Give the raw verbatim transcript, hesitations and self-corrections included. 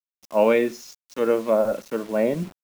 always sort of uh, sort of lane.